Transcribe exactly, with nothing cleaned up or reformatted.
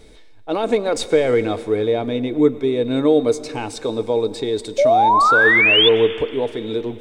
And I think that's fair enough, really. I mean, it would be an enormous task on the volunteers to try and say, you know, well, we'll put you off in little